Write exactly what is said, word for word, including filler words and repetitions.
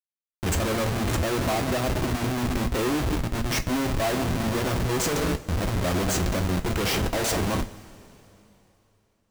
Jetzt hat er noch eine freie Bahn gehabt in dem Bell, in dem Spiel beide in Indiana Pacers, hat damit sich dann den Unterschied ausgemacht.